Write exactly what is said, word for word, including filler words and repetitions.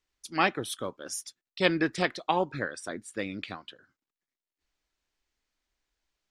microscopist can detect all parasites they encounter.